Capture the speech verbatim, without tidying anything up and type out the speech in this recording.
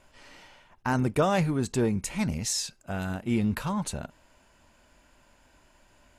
And the guy who was doing tennis, uh, Ian Carter,